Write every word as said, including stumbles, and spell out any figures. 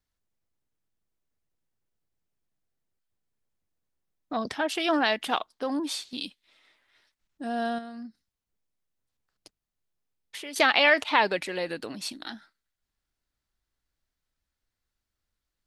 哦，它是用来找东西。嗯，是像 AirTag 之类的东西吗？